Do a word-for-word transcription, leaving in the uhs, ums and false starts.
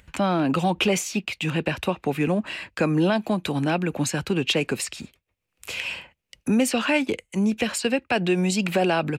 un grand classique du répertoire pour violon comme l'incontournable concerto de Tchaïkovski. Mes oreilles n'y percevaient pas de musique valable